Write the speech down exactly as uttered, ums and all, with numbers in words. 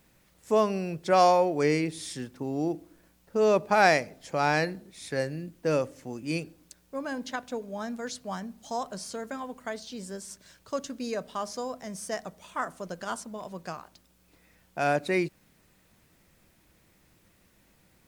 奉召为使徒，特派传神的福音。Romans chapter one, verse one, Paul, a servant of Christ Jesus, called to be apostle and set apart for the gospel of God. 呃，这